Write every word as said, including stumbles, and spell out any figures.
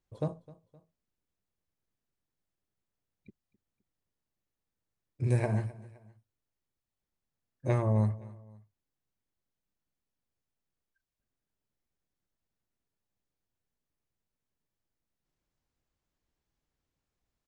Không. Dạ. Ờ.